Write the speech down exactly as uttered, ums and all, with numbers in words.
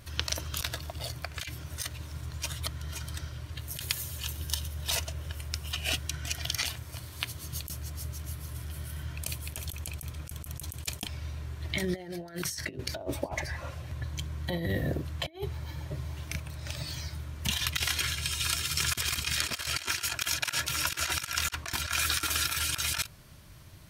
And then one scoop of water. Okay.